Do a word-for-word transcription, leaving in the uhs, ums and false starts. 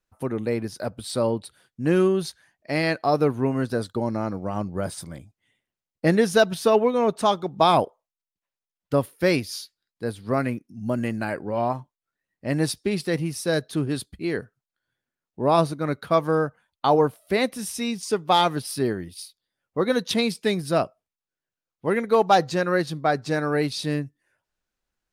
for the latest episodes, news, and other rumors that's going on around wrestling. In this episode, we're going to talk about the face that's running Monday Night Raw and the speech that he said to his peer. We're also going to cover our Fantasy Survivor Series. We're going to change things up. We're going to go by generation by generation